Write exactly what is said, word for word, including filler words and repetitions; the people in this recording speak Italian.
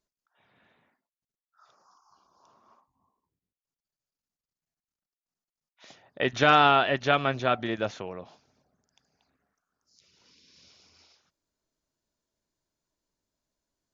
È già, è già mangiabile da solo.